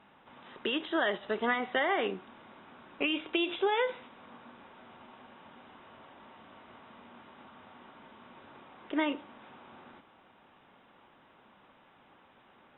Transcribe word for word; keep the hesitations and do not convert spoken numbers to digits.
Speechless, what can I say? Are you speechless? Good night.